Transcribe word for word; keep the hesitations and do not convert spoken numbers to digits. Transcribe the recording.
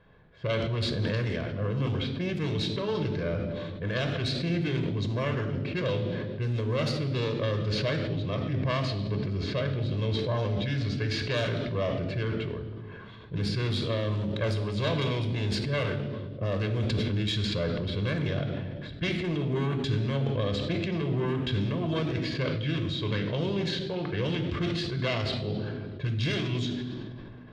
Trophimus and Antioch. Now remember, Stephen was stoned to death, and after Stephen was martyred and killed, then the rest of the uh, disciples, not the apostles, but the disciples and those following Jesus, they scattered throughout the territory. And it says, um, as a result of those being scattered, uh, they went to Phoenicia, Cyprus, and Antioch, speaking the word to no, uh, speaking the word to no one except Jews. So they only spoke, they only preached the gospel to Jews